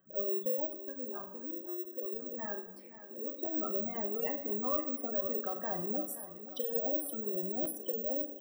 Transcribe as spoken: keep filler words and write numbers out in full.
Ừ, Trung Quốc thì nó cũng kiểu như là lúc trước mọi người hay là React với Node, nhưng sau đó thì có cả Next.js, xong rồi Next.js,